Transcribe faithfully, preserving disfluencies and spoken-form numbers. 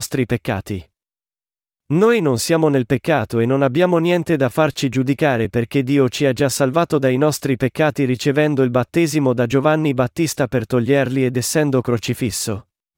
nostri peccati. Noi non siamo nel peccato e non abbiamo niente da farci giudicare perché Dio ci ha già salvato dai nostri peccati ricevendo il battesimo da Giovanni Battista per toglierli ed essendo crocifisso.